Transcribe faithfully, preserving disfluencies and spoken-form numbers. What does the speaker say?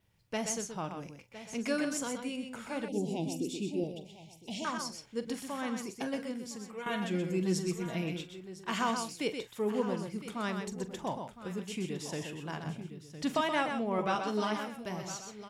Bess of Hardwick, and go inside the incredible house that she built, a house that defines the elegance and grandeur of the Elizabethan age, a house fit for a woman who climbed to the top of the Tudor social ladder. To find out more about the life of Bess,